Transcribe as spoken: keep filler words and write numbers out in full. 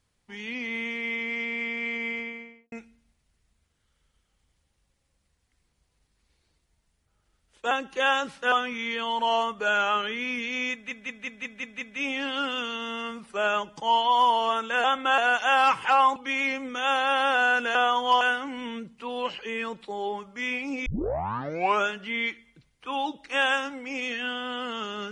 فكثير بعيد فقال ما أحط بما لم تحط به وجئتك من